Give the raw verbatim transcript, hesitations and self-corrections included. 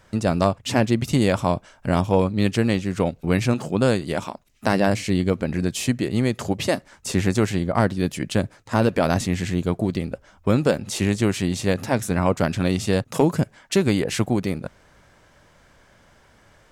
你讲到 ChatGPT 也好，然后 Midjourney 这种纹身图的也好，大家是一个本质的区别，因为图片其实就是一个 二 D 的矩阵，它的表达形式是一个固定的，文本其实就是一些 text 然后转成了一些 token， 这个也是固定的。